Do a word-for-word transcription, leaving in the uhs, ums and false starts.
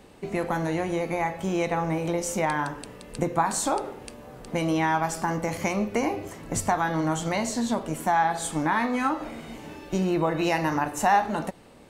Cuando yo llegué aquí era una iglesia de paso, venía bastante gente, estaban unos meses o quizás un año y volvían a marchar. No